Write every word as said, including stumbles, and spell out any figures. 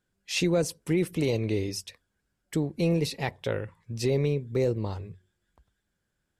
She was briefly engaged to English actor Jamie Bellman.